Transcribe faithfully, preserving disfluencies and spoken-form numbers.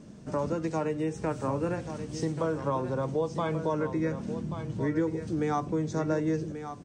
Trouser दिखा रहे हैं, इसका ट्राउजर है, सिंपल ट्राउजर है, बहुत फाइन क्वालिटी है। वीडियो में आपको इंशाल्लाह ये